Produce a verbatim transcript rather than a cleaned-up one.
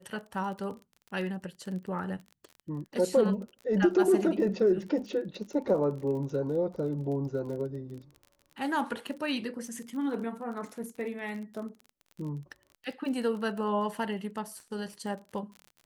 trattato hai una percentuale. Mm. E, e poi e tutto questo che c'è, che c'è, c'è cercava il Bunzen, oltre il Bunzen eh no, perché poi questa settimana dobbiamo fare un altro esperimento mm. e quindi dovevo fare il ripasso del ceppo.